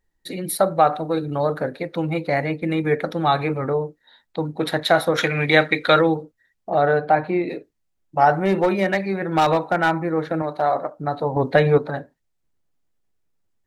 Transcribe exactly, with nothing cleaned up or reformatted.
इन सब बातों को इग्नोर करके तुम्हें कह रहे हैं कि नहीं बेटा तुम आगे बढ़ो, तुम कुछ अच्छा सोशल मीडिया पे करो, और ताकि बाद में वही है ना कि फिर माँ बाप का नाम भी रोशन होता है और अपना तो होता ही होता है।